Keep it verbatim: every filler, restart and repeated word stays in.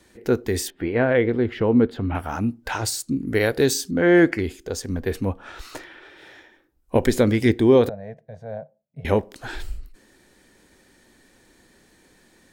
Das wäre eigentlich schon mal zum Herantasten, wäre das möglich, dass ich mir das mal, ob ich es dann wirklich tue oder nicht. Also ich habe